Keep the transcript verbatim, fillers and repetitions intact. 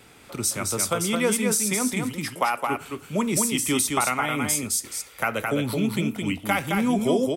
quatrocentas famílias em cento e vinte e quatro municípios paranaenses. Cada conjunto inclui carrinho, roupa